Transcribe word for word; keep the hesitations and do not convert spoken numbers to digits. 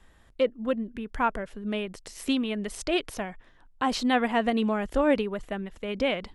"It wouldn't be proper for the maids to see me in this state, sir. I should never have any more authority with them if they did."